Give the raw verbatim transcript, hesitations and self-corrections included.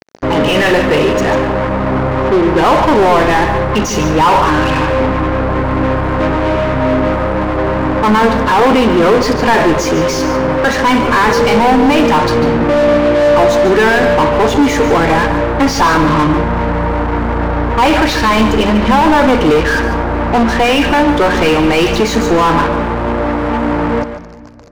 en innerlijk weten. Voel welke woorden iets in jou aanraken. Vanuit oude Joodse tradities verschijnt aartsengel Metatron als hoeder van kosmische orde en samenhang. Hij verschijnt in een helder wit licht, omgeven door geometrische vormen.